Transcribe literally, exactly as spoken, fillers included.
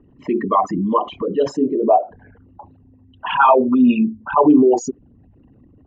think about it much, but just thinking about how we how we more